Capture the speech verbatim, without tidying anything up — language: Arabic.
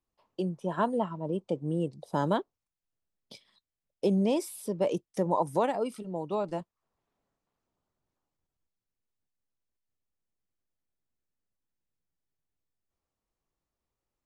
انت عامله عمليه تجميل، فاهمه؟ الناس بقت مؤفره قوي في الموضوع ده.